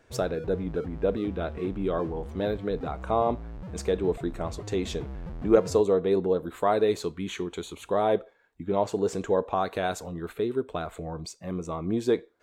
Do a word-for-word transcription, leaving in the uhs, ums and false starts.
Site at w w w dot a b r wealth management dot com and schedule a free consultation. New episodes are available every Friday, so be sure to subscribe. You can also listen to our podcast on your favorite platforms, Amazon Music,